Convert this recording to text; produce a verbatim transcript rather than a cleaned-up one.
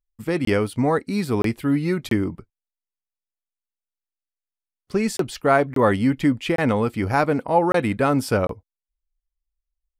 videos more easily through YouTube. Please subscribe to our YouTube channel if you haven't already done so.